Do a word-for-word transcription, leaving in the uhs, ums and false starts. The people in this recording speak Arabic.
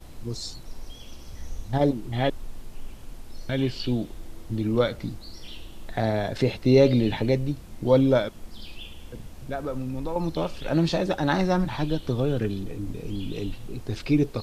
بص، هل هل هل السوق دلوقتي آه في احتياج للحاجات دي ولا لا؟ بقى الموضوع متوفر. انا مش عايز، انا عايز اعمل حاجه تغير ال- ال- ال- التفكير